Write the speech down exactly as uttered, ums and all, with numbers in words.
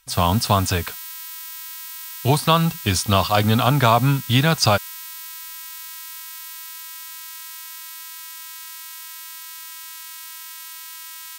zweiundzwanzig. Russland ist nach eigenen Angaben jederzeit